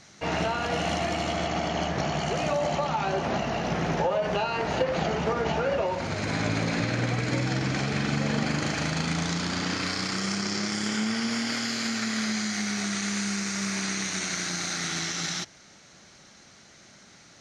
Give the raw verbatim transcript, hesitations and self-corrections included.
three oh five on nine six return cradle.